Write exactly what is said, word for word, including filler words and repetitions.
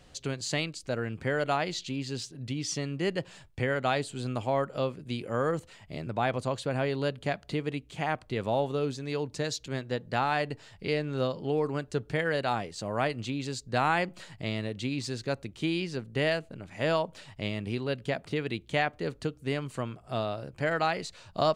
Testament saints that are in paradise. Jesus descended. Paradise was in the heart of the earth, and the Bible talks about how he led captivity captive. All of those in the Old Testament that died in the Lord went to paradise, all right? And Jesus died, and Jesus got the keys of death and of hell, and he led captivity captive, took them from uh, paradise up